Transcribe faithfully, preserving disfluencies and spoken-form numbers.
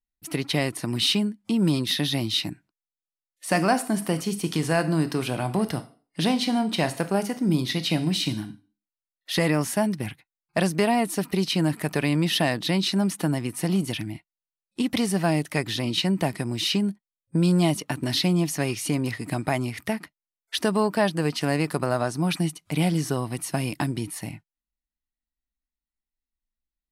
Встречается мужчин и меньше женщин. Согласно статистике, за одну и ту же работу женщинам часто платят меньше, чем мужчинам. Шерил Сандберг разбирается в причинах, которые мешают женщинам становиться лидерами, и призывает как женщин, так и мужчин менять отношения в своих семьях и компаниях так, чтобы у каждого человека была возможность реализовывать свои амбиции.